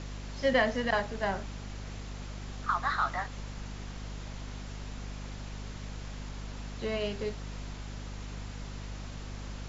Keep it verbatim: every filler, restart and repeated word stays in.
是的，是的，是的。好的，好的。对对。